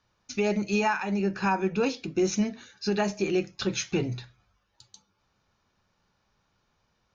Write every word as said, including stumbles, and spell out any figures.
werden eher einige Kabel durchgebissen, so dass die Elektrik spinnt.